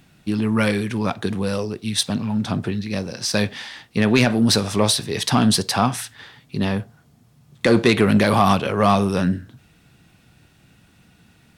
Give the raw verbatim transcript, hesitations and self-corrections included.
you'll erode all that goodwill that you've spent a long time putting together. So, you know, we have almost have a philosophy. If times are tough, you know, go bigger and go harder rather than